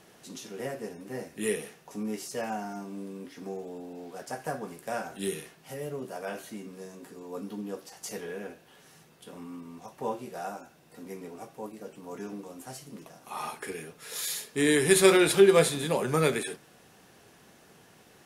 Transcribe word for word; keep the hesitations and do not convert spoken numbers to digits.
진출을 해야 되는데 예. 국내 시장 규모가 작다 보니까 예. 해외로 나갈 수 있는 그 원동력 자체를 좀 확보하기가 경쟁력을 확보하기가 좀 어려운 건 사실입니다. 아 그래요? 이 회사를 설립하신 지는 얼마나 되셨죠?